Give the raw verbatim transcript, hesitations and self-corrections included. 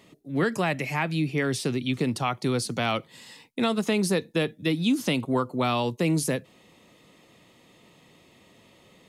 we're glad to have you here so that you can talk to us about, you know, the things that that that you think work well, things that